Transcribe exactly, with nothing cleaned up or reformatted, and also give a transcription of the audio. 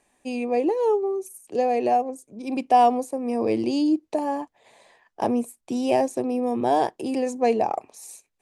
Y bailábamos, le bailábamos, invitábamos a mi abuelita, a mis tías, a mi mamá y les bailábamos.